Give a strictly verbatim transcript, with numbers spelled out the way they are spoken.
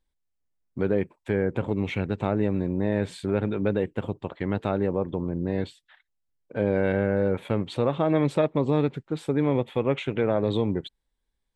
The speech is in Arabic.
بدأت تاخد مشاهدات عالية من الناس، بدأت تاخد تقييمات عالية برضو من الناس. آه، فبصراحة أنا من ساعة ما ظهرت القصة دي ما بتفرجش غير على زومبي.